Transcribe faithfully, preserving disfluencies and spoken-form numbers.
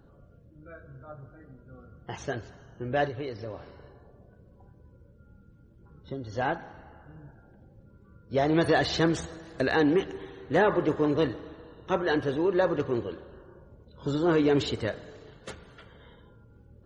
أحسنت، من بعد فيء الزوال. فهمت سعد؟ يعني مثل الشمس الآن لا بد يكون ظل قبل أن تزول، لا بد يكون ظل، خصوصا في أيام الشتاء.